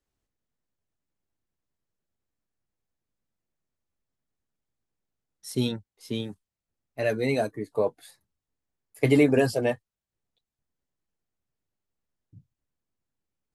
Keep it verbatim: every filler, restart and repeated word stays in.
Sim, sim. Era bem legal aqueles copos. Fica de lembrança, né?